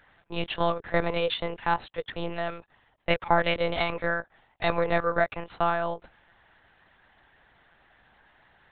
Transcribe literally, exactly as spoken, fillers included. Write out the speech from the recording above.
mutual recrimination passed between them. They parted in anger and were never reconciled.